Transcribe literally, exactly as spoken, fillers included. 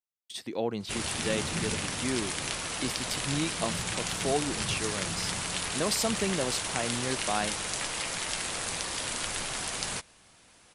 to the audience here today together with you is the technique of portfolio insurance. And that was something that was pioneered by